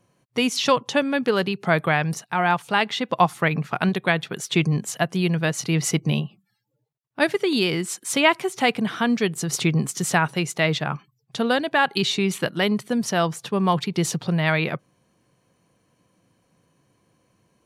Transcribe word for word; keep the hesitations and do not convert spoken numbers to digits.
These short-term mobility programs are our flagship offering for undergraduate students at the University of Sydney. Over the years, S E A C has taken hundreds of students to Southeast Asia to learn about issues that lend themselves to a multidisciplinary approach.